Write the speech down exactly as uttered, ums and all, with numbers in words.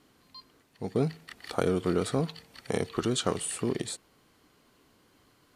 혹은 다이얼을 돌려서 앰프를 잡을 수 있습니다.